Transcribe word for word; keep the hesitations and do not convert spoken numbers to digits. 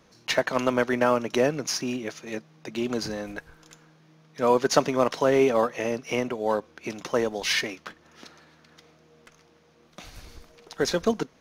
check on them every now and again and see if it, the game is in, you know, if it's something you want to play or and, and or in playable shape. Alright, so I built the